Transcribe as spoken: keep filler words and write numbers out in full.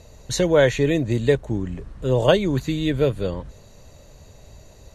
Xemsa u ɛecrin di lakul, dɣa yewwet-iyi baba.